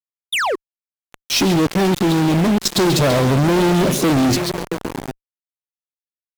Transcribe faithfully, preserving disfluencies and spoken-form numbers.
She recounted in immense detail the many things